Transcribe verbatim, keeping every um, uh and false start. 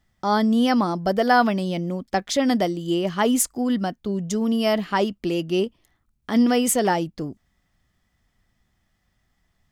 ಆ ನಿಯಮ ಬದಲಾವಣೆಯನ್ನು ತಕ್ಷಣದಲ್ಲಿಯೇ ಹೈಸ್ಕೂಲ್ ಮತ್ತು ಜೂನಿಯರ್ ಹೈ ಪ್ಲೇಗೆ ಅನ್ವಯಿಸಲಾಯಿತು.